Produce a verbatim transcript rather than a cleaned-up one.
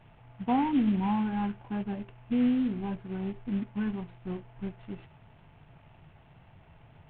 Born in Montreal, Quebec, he was raised in Revelstoke, British